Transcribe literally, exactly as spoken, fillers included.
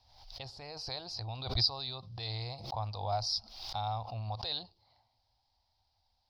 Este es el segundo episodio de Cuando vas a un motel.